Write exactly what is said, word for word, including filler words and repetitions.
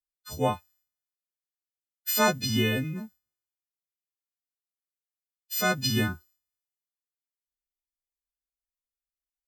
trois. Fabienne, Fabien.